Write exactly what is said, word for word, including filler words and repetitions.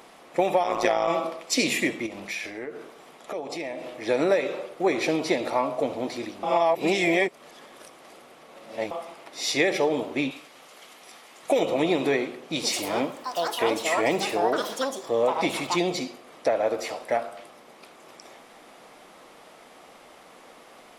中方将继续秉持构建人类卫生健康共同体理念，携手努力，共同应对疫情给全球和地区经济带来的挑战。